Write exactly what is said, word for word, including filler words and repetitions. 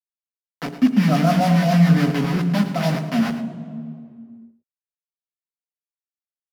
C'est un amendement numéro deux cent quarante-cinq.